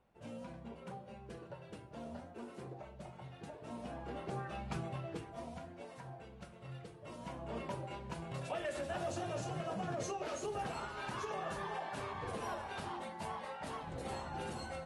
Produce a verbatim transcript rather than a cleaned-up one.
Oye, se tengo solo, sube la mano, sube, sube.